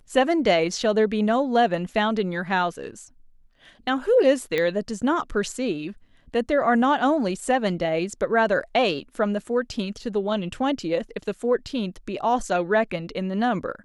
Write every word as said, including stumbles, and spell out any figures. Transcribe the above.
Seven days shall there be no leaven found in your houses. Now who is there that does not perceive that there are not only seven days, but rather eight, from the fourteenth to the one and twentieth, if the fourteenth be also reckoned in the number?